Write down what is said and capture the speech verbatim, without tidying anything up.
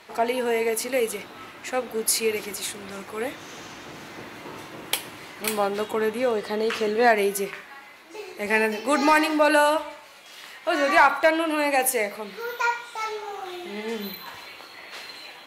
সকালেই হয়ে গেছিলো, এই যে সব গুছিয়ে রেখেছি সুন্দর করে। এখন বন্ধ করে দিও, ওইখানেই খেলবে। আর এই যে এখানে গুড মর্নিং বলো। ও যদি আফটারনুন হয়ে গেছে এখন। হুম